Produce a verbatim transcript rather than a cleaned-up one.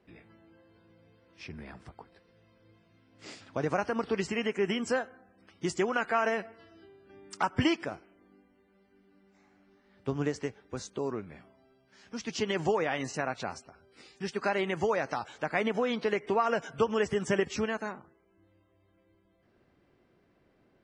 Și nu i-am făcut. O adevărată mărturisire de credință este una care aplică. Domnul este păstorul meu. Nu știu ce nevoie ai în seara aceasta. Nu știu care e nevoia ta. Dacă ai nevoie intelectuală, Domnul este înțelepciunea ta.